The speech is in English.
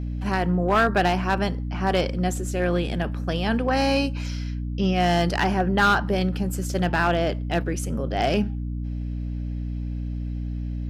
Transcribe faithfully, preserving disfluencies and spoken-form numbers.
had more, but I haven't had it necessarily in a planned way. And I have not been consistent about it every single day.